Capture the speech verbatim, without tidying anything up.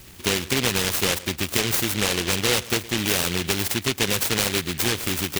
Il primo nostro ospite, chiarissimo Alessandro Tertuliani dell'Istituto Nazionale di Geofisica